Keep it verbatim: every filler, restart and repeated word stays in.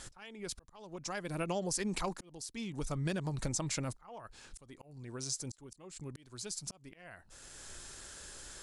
tiniest propeller would drive it at an almost incalculable speed with a minimum consumption of power, for the only resistance to its motion would be the resistance of the air.